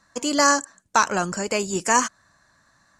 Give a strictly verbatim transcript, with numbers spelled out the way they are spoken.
快啲啦!伯娘佢哋而家